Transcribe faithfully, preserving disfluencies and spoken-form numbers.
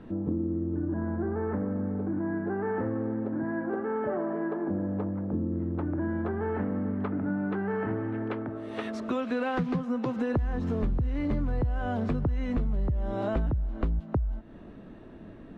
Сколько раз можно повторять, что ты не моя, что ты не моя.